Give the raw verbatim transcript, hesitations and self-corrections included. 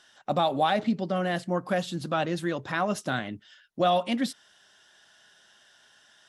about why people don't ask more questions about Israel-Palestine. Well, interesting.